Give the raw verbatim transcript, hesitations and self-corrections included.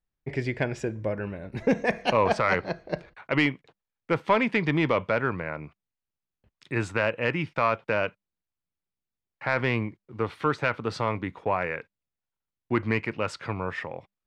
Because you kind of said Butterman. Oh, sorry. I mean, the funny thing to me about Better Man is that Eddie thought that having the first half of the song be quiet would make it less commercial.